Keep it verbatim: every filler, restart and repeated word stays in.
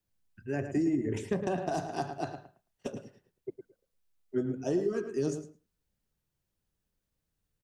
لا كتير. من ايوه يا اسطى.